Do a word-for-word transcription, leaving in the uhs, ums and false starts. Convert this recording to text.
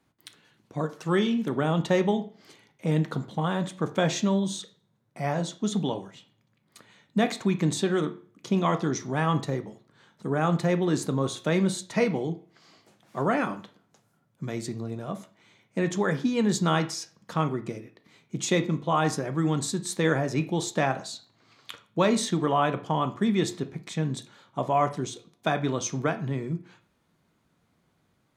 Part three, the roundtable and compliance professionals as whistleblowers. Next, we consider King Arthur's Round Table. The Round Table is the most famous table around, amazingly enough, and it's where he and his knights congregated. Its shape implies that everyone sits there has equal status. Wace, who relied upon previous depictions of Arthur's fabulous retinue